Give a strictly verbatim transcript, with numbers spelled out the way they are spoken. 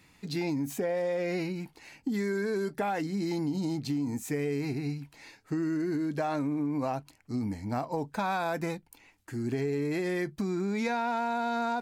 人生愉快に人生、普段は梅が丘でクレープ屋。